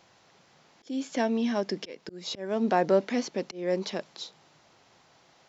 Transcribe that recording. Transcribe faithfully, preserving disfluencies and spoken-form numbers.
Please tell me how to get to Sharon Bible Presbyterian Church